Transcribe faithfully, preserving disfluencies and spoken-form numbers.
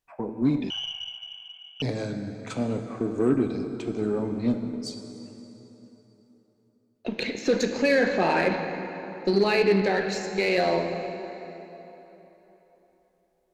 what we did and kind of perverted it to their own ends. Okay, so to clarify, the light and dark scale